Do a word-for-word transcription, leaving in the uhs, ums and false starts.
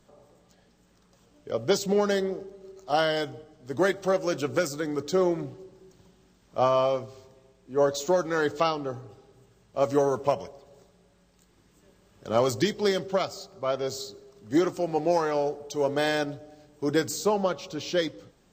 Yeah, this morning, I had the great privilege of visiting the tomb of your extraordinary founder of your republic. And I was deeply impressed by this beautiful memorial to a man who did so much to shape